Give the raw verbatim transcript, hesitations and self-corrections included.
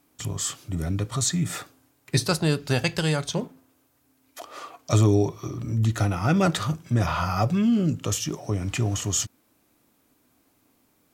Die werden depressiv. Ist das eine direkte Reaktion? Also, die keine Heimat mehr haben, dass die orientierungslos